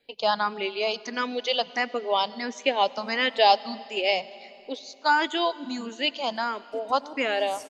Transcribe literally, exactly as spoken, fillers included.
क्या नाम ले लिया, इतना मुझे लगता है भगवान ने उसके हाथों में ना जादू दिया है। उसका जो म्यूजिक है ना बहुत प्यारा।